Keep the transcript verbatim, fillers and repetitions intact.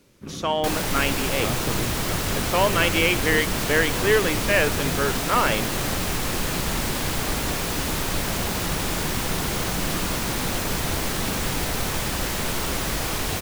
Psalm ninety-eight. And Psalm ninety-eight very, very clearly says in verse nine,